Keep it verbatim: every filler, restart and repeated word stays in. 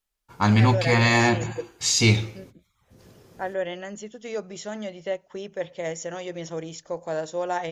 A meno Allora, che... innanzitutto, Sì, mm, allora, innanzitutto io ho bisogno di te qui perché se no io mi esaurisco qua da sola